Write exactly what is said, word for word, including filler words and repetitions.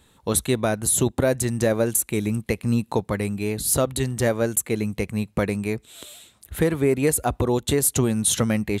उसके बाद सुप्रा gingival scaling technique को पढ़ेंगे, सब जिंजाइवल स्केलिंग टेक्निक पढ़ेंगे, फिर वेरियस अप्रोचेस टू इंस्ट्रूमेंटेशन